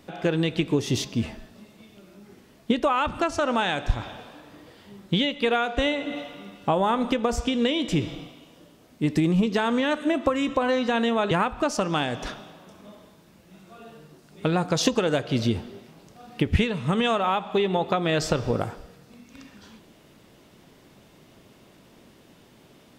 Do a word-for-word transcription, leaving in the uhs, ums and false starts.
करने की कोशिश की। ये तो आपका सरमाया था, ये किरातें अवाम के बस की नहीं थी, ये तो इन्हीं जामियात में पढ़ी पढ़ाई जाने वाली आपका सरमाया था। अल्लाह का शुक्र अदा कीजिए कि फिर हमें और आपको ये मौका मैसर हो रहा।